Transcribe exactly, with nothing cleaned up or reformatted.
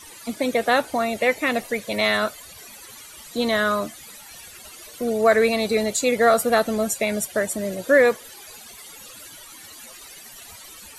I think at that point, they're kind of freaking out. You know, what are we going to do in the Cheetah Girls without the most famous person in the group?